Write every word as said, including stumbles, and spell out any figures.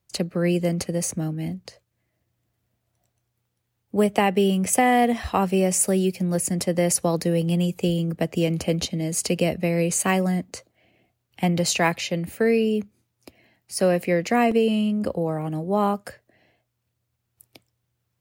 to breathe into this moment. With that being said, obviously you can listen to this while doing anything, but the intention is to get very silent and distraction free. So if you're driving or on a walk,